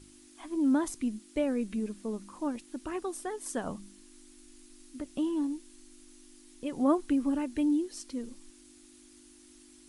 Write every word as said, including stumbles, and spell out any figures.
Heaven must be very beautiful, of course. The Bible says so. But, Anne, it won't be what I've been used to.